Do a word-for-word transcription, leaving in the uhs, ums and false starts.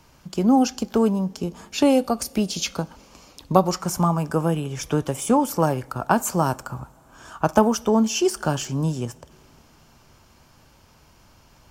Ножки тоненькие, шея как спичечка. Бабушка с мамой говорили, что это все у Славика от сладкого, от того, что он щи с кашей не ест.